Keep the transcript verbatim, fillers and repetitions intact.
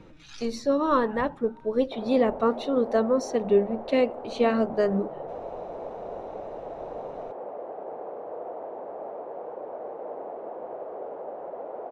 Il se rend à Naples pour étudier la peinture, notamment celle de Luca Giordano.